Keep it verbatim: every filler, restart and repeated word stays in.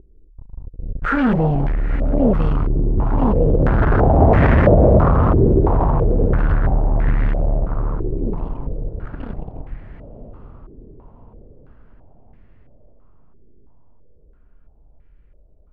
Preview. Preview.